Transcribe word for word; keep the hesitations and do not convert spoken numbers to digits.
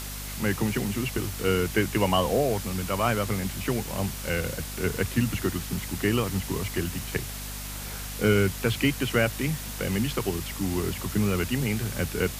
med kommissionens udspil. Øh, det, det var meget overordnet, men der var i hvert fald en intention om, øh, at, øh, at kildebeskyttelsen skulle gælde, og den skulle også gælde digitalt. Øh, der skete desværre det, da ministerrådet skulle, skulle finde ud af, hvad de mente, at, at